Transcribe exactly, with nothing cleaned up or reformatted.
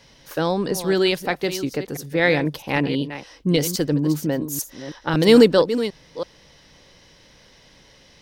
film is really effective. So you get this very uncanniness to the movements. Um, and they only built